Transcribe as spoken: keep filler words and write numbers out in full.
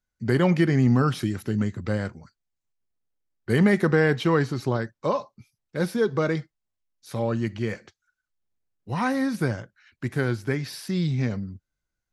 they don't get any mercy if they make a bad one. They make a bad choice, it's like, oh, that's it, buddy. That's all you get. Why is that? Because they see him